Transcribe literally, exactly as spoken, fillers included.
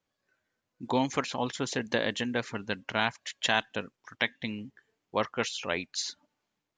Gompers also set the agenda for the draft charter protecting workers' rights.